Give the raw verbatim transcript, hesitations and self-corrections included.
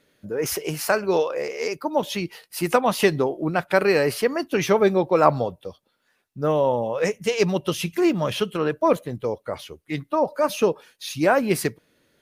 Es, es algo, es como si, si estamos haciendo unas carreras de cien metros y yo vengo con la moto. No, es, es motociclismo, es otro deporte en todos casos. En todos casos, si hay ese